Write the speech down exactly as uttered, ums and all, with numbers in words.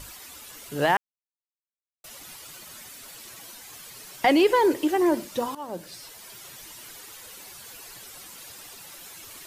That. And even, even our dogs.